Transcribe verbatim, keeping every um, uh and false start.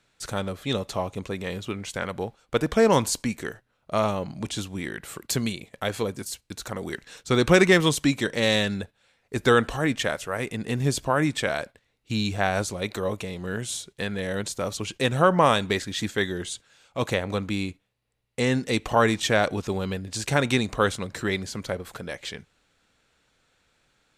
kind of, you know, talk and play games, but understandable. But they play it on speaker, um, which is weird for, to me. I feel like it's it's kind of weird. So they play the games on speaker, and if they're in party chats, right? And in his party chat, he has like girl gamers in there and stuff. So she, in her mind, basically, she figures, okay, I'm going to be in a party chat with the women, just kind of getting personal, creating some type of connection.